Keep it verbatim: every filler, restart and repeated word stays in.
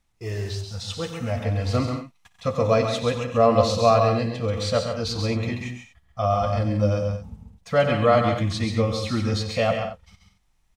is the switch mechanism. Took a light switch, ground a slot in it to accept this linkage, uh, and the threaded rod you can see goes through this cap